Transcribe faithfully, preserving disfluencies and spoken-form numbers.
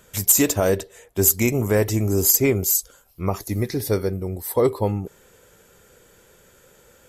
Die Kompliziertheit des gegenwärtigen Systems macht die Mittelverwendung vollkommen